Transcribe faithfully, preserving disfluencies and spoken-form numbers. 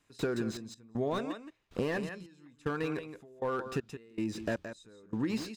episode in season one, and he is returning for today's episode. Reese